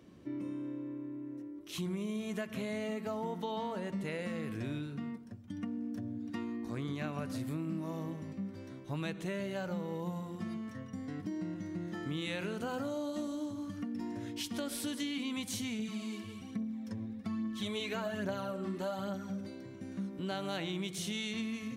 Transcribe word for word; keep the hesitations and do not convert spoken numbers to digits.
君だけが覚えてる。今夜は自分を褒めてやろう。見えるだろう一筋道、君が選んだ長い道。